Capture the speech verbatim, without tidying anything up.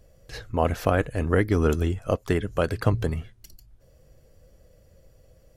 modified and regularly updated by the company.